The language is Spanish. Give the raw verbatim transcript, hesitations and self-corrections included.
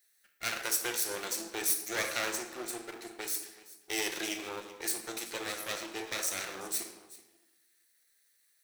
hartas personas y pues yo acabé ese curso porque pues el ritmo es un poquito más fácil de pasar música.